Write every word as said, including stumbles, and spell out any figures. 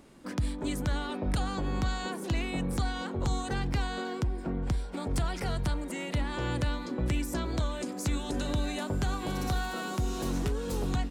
Незнакомо злится ураган, но только там, где рядом ты со мной, всюду я дома.